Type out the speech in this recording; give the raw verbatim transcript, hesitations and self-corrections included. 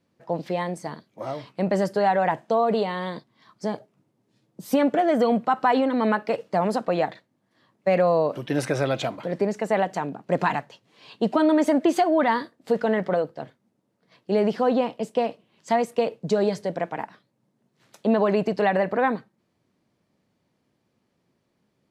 confianza. Wow. Empecé a estudiar oratoria. O sea, siempre desde un papá y una mamá que te vamos a apoyar, pero... Tú tienes que hacer la chamba. Pero tienes que hacer la chamba, prepárate. Y cuando me sentí segura, fui con el productor. Y le dije, oye, es que, ¿sabes qué? Yo ya estoy preparada. Y me volví titular del programa.